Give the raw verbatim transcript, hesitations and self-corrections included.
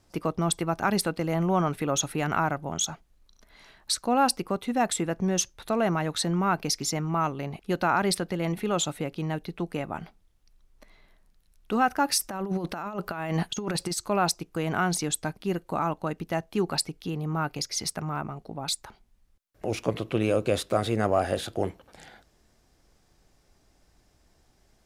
skolastikot nostivat Aristoteleen luonnonfilosofian arvonsa. Skolastikot hyväksyivät myös Ptolemaioksen maakeskisen mallin, jota Aristoteleen filosofiakin näytti tukevan. tuhatkaksisataaluvulta alkaen suuresti skolastikkojen ansiosta kirkko alkoi pitää tiukasti kiinni maakeskisestä maailmankuvasta. Uskonto tuli oikeastaan siinä vaiheessa, kun